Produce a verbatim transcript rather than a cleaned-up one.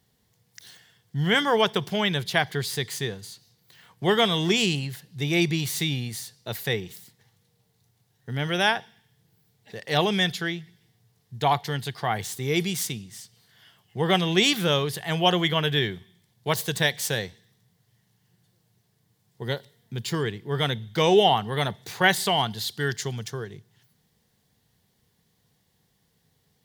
Remember what the point of chapter six is. We're going to leave the A B Cs of faith. Remember that? The elementary doctrines of Christ, the A B Cs. We're going to leave those, and what are we going to do? What's the text say? We're going to, maturity. We're going to go on. We're going to press on to spiritual maturity.